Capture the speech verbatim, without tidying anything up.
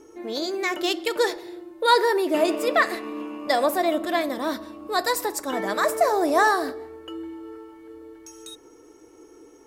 みんな結局我が身が一番。騙されるくらいなら私たちから騙しちゃおうよ。